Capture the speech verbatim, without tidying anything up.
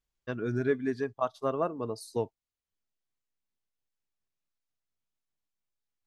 Yani önerebileceğin parçalar var mı bana slow?